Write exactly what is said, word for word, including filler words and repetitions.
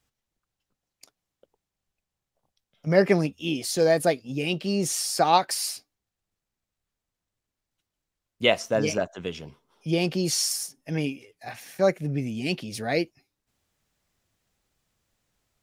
American League East. So that's like Yankees, Sox. Yes, that is Yan- that division. Yankees. I mean, I feel like it'd be the Yankees, right?